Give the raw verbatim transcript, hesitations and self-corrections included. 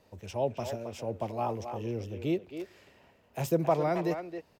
el que sol, passa, sol parlar als pagesos d'aquí, estem parlant de